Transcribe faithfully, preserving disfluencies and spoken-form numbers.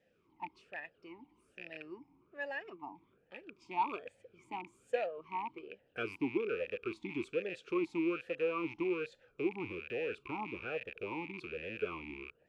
Attractive, smooth, reliable. I'm jealous. You sound so happy. As the winner of the prestigious Women's Choice Award for Garage Doors, Overhead Door is proud to have the qualities women value.